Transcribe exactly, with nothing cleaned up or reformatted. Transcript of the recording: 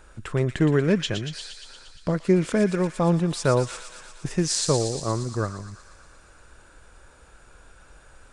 between two religions, Barkilphedro found himself with his soul on the ground.